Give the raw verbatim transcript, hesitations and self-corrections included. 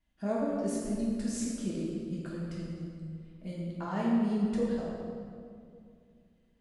Herbert is feeling too sickly, he continued, and I mean to help.